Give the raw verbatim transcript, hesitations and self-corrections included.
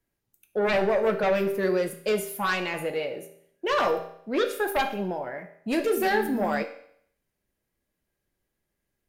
or what we're going through is is fine as it is. No, reach for fucking more. You deserve more.